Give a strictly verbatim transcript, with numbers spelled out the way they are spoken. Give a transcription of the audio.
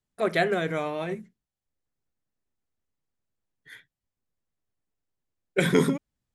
Câu trả lời rồi.